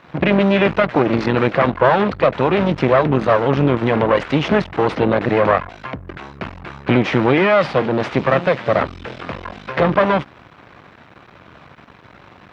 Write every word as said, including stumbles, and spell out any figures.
Применили такой резиновый компаунд, который не терял бы заложенную в нем эластичность после нагрева. Ключевые особенности протектора. Компоновка